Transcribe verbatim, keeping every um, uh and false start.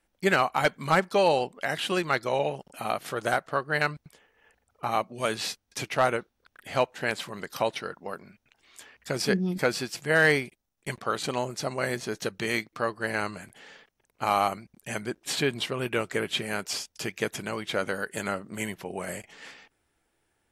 You know, I, my goal, actually my goal uh, for that program uh, was to try to help transform the culture at Wharton, because it, mm-hmm. because it's very impersonal in some ways. It's a big program, and um, and the students really don't get a chance to get to know each other in a meaningful way.